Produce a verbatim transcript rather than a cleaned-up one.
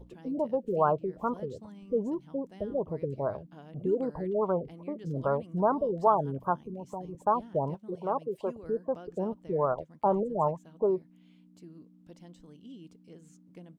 In the video I see companies to use these data together. Beauty Parent Group member number one in customer satisfaction is now because purchased in store, and now states to potentially eat is going to